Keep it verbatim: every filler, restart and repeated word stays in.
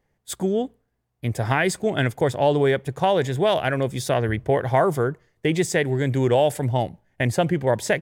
school, into high school, and of course all the way up to college as well. I don't know if you saw the report, Harvard, they just said we're going to do it all from home. And some people are upset